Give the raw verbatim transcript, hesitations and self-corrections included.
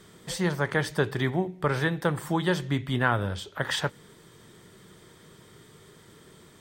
Les espècies d'aquesta tribu presenten fulles bipinnades, excepte